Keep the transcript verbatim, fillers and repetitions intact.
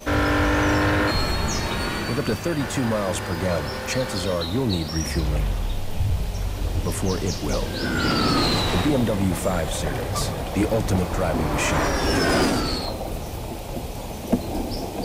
With up to thirty-two miles per gallon, chances are you'll need refueling before it will. The B M W five Series, the ultimate driving machine.